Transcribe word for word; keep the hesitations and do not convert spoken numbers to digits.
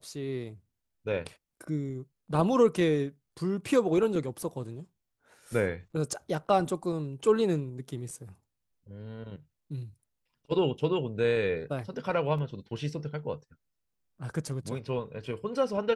혹시 네, 그 나무로 이렇게 불 피워보고 이런 적이 없었거든요. 네. 그래서 짜- 약간 조금 쫄리는 느낌이 있어요. 음, 음, 저도 저도 근데 네. 선택하라고 하면 저도 도시 선택할 것 같아요. 아, 그쵸, 그쵸. 무인 전 애초에 혼자서 한달